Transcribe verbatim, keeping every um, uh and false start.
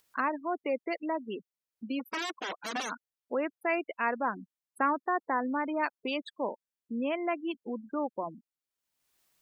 ᱟᱨᱦᱚᱸ ᱛᱮᱛᱮᱫ ᱞᱟᱹᱜᱤᱫ ᱫᱤᱥᱩᱣᱟᱹ ᱠᱚ ᱟᱢᱟᱜ ᱳᱭᱮᱵᱽᱥᱟᱭᱤᱴ ᱟᱨᱵᱟᱝ ᱥᱟᱶᱛᱟ ᱛᱟᱞᱢᱟ ᱨᱮᱭᱟᱜ ᱯᱮᱡᱽ ᱠᱚ ᱧᱮᱞ ᱞᱟᱹᱜᱤᱫ ᱩᱫᱽᱜᱟᱹᱣ ᱠᱚᱢ ᱾